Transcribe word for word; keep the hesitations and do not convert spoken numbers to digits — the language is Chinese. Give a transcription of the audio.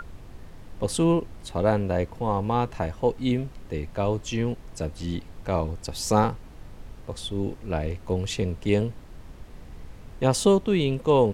牧师带咱来看马太福音第九章十二到十三。牧师来讲圣经。耶稣对因讲：